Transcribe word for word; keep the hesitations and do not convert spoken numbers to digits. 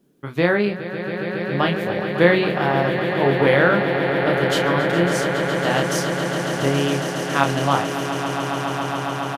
Very mindful, very, uh, aware of the challenges that they have in life.